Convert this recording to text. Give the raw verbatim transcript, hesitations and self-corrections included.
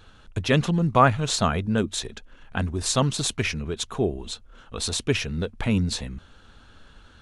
A gentleman by her side notes it, and with some suspicion of its cause, a suspicion that pains him.